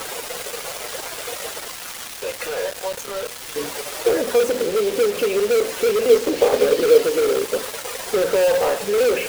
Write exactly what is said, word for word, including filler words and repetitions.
对，个人投资，嗯，个人投资可能就就一个列就一个列出法则，这个这个就是说百分之六十